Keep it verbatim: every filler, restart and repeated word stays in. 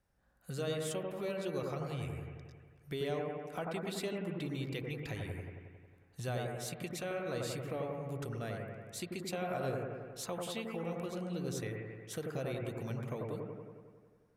जाय सफ्टवेयर जौगाखांहोयो बेयाव आर्टिफिशियेल बुद्धिनि टेकनिक थायो जाय चिकित्सा लाइसिफ्राव बुथुमनाय चिकित्सा आरो सावस्रि खौरांफोरजों लोगोसे सोरखारि डकुमेन्टफ्रावबो